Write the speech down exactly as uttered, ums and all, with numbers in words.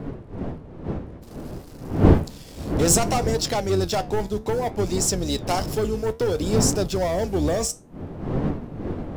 Exatamente, Camila. De acordo com a polícia militar, foi um motorista de uma ambulância